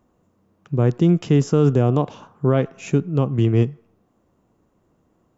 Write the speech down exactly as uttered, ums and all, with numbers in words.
but I think cases that are not right should not be made